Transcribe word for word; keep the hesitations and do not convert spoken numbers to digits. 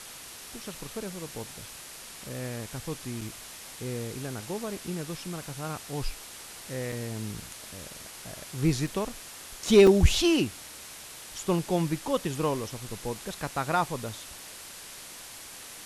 που σας προσφέρει αυτό το podcast. Ε, καθότι ε, η Λένα Γκόβαρη είναι εδώ σήμερα καθαρά ως ε, ε, ε, visitor και ουχή στον κομβικό της ρόλο σε αυτό το podcast, καταγράφοντας